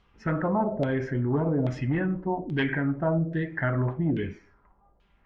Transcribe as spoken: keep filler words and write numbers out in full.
Santa Marta es el lugar de nacimiento del cantante Carlos Vives.